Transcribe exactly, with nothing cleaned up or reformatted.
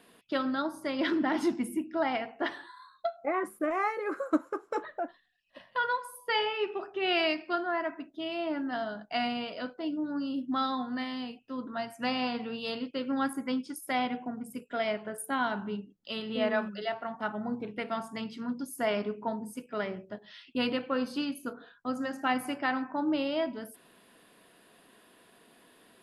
que eu não sei andar de bicicleta. É sério? Eu não sei, porque quando eu era pequena, é, eu tenho um irmão, né, e tudo mais velho, e ele teve um acidente sério com bicicleta, sabe? Ele era, ele Sim. aprontava muito, ele teve um acidente muito sério com bicicleta. E aí depois disso, os meus pais ficaram com medo,